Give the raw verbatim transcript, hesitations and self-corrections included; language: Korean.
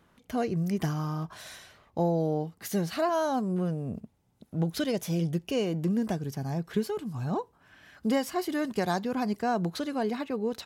터입니다. 어, 글쎄요, 사람은 목소리가 제일 늦게 늙는다 그러잖아요. 그래서 그런가요? 근데 사실은 라디오를 하니까 목소리 관리하려고